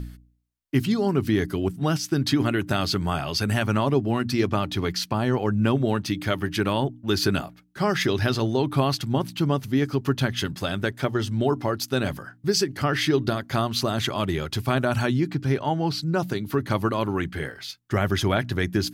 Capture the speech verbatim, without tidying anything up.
If you own a vehicle with less than two hundred thousand miles and have an auto warranty about to expire or no warranty coverage at all, listen up. CarShield has a low-cost month-to-month vehicle protection plan that covers more parts than ever. Visit carshield.com slash audio to find out how you could pay almost nothing for covered auto repairs. Drivers who activate this